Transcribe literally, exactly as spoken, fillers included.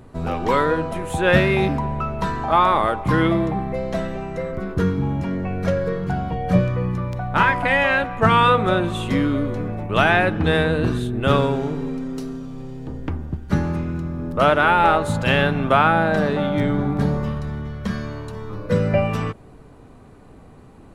The words you say are true. I can't promise you gladness, no, but I'll stand by you.